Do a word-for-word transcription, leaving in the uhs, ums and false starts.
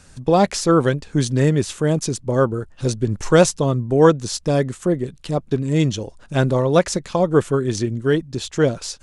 A black servant, whose name is Francis Barber, has been pressed on board the Stag frigate Captain Angel, and our lexicographer is in great distress.